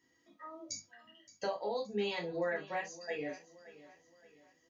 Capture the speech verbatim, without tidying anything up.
The old man wore a breastplate of